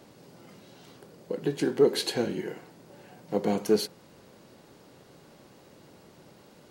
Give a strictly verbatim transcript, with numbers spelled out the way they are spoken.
What did your books tell you about this